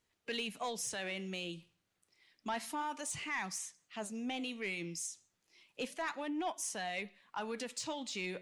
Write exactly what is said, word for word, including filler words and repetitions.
believe also in me. My Father's house has many rooms. If that were not so, I would have told you